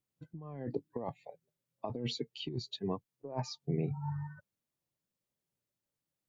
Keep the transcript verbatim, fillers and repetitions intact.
Admired the Prophet, others accused him of blasphemy.